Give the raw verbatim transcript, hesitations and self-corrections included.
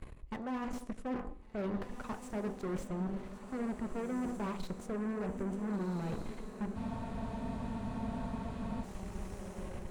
At last, the front rank caught sight of Jason, who, beholding the flash of so many weapons in the moonlight,